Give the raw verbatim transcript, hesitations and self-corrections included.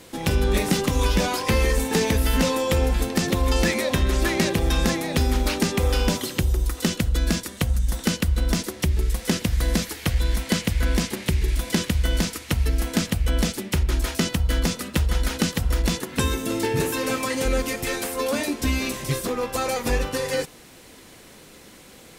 Desde la mañana que pienso en ti y solo para verte.